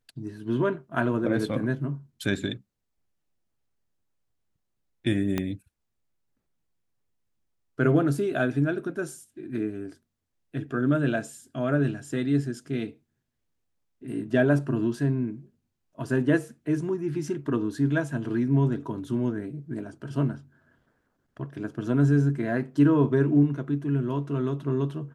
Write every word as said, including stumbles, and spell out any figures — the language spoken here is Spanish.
Y dices, pues bueno, algo Por debe de eso, tener, ¿no? sí, sí. Y Pero bueno, sí, al final de cuentas, eh, el problema de las, ahora de las series es que eh, ya las producen, o sea, ya es, es muy difícil producirlas al ritmo del consumo de, de las personas, porque las personas es de que "Ay, quiero ver un capítulo, el otro, el otro, el otro",